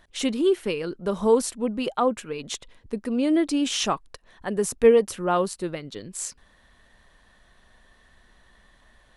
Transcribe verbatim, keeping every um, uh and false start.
Should he fail, the host would be outraged, the community shocked, and the spirits roused to vengeance.